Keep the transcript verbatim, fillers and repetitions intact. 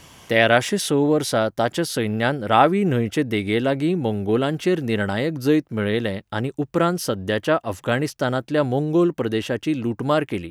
तेराशें स वर्सा ताच्या सैन्यान रावी न्हंयचे देगेलागीं मंगोलांचेर निर्णायक जैत मेळयलें आनी उपरांत सद्याच्या अफगाणिस्तानांतल्या मोंगोल प्रदेशाची लुटमार केली.